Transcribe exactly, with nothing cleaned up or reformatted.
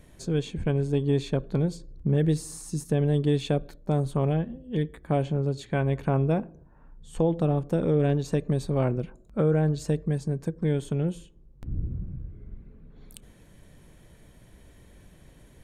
ve şifrenizle giriş yaptınız. Mebis sistemine giriş yaptıktan sonra ilk karşınıza çıkan ekranda sol tarafta öğrenci sekmesi vardır. Öğrenci sekmesine tıklıyorsunuz.